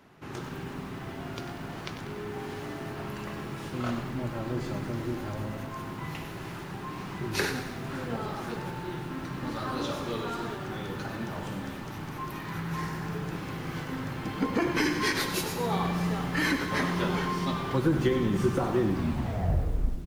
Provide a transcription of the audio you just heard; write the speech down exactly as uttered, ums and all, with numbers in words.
嗯，那才会小分之台湾。嗯。那咱这小个的是那个砍樱桃兄弟。不好笑。我是觉得你是诈骗集。